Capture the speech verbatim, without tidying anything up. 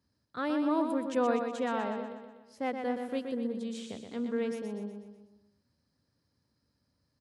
I am overjoyed, child, said the African magician, embracing him.